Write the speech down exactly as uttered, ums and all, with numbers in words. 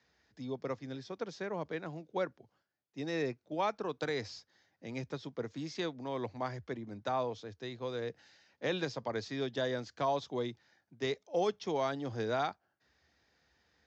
pero finalizó tercero apenas un cuerpo. Tiene de cuatro tres en esta superficie, uno de los más experimentados, este hijo de el desaparecido Giants Causeway, de ocho años de edad.